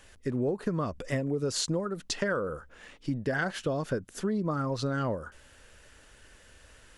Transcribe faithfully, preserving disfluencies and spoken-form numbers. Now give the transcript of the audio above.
It woke him up, and with a snort of terror, he dashed off at three miles an hour.